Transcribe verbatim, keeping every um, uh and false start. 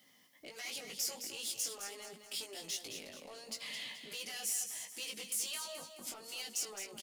In welchem Bezug ich zu meinen Kindern stehe und wie das wie die Beziehung von mir zu meinen